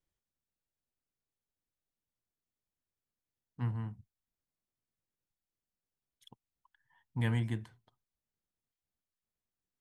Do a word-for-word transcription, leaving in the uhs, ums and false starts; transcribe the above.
مهم. جميل جدا.